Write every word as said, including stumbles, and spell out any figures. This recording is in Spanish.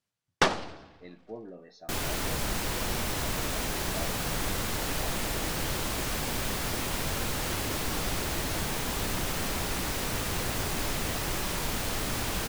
El pueblo de San